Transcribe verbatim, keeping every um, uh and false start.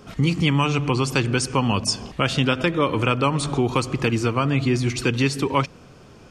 Nikt nie może pozostać bez pomocy. Właśnie dlatego w Radomsku hospitalizowanych jest już czterdzieści osiem